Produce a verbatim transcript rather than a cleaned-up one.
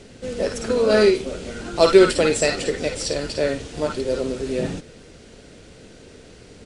That's cool, eh? I'll do a twenty cent trick next turn too. Might do that on the video.